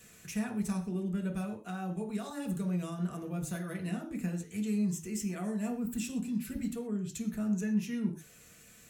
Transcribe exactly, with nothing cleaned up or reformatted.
chat, we talk a little bit about uh, what we all have going on on the website right now, because A J and Stacy are now official contributors to Kanzenshuu.